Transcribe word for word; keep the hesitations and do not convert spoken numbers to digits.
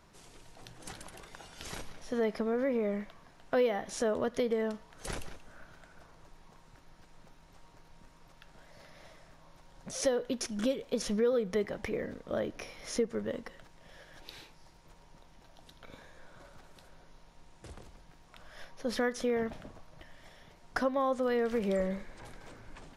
So they come over here. Oh yeah, so what they do. So it's get it's really big up here, like super big. So it starts here, come all the way over here.